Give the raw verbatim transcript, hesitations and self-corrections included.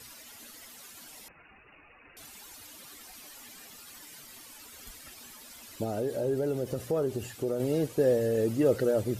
Ma a livello metaforico sicuramente Dio ha creato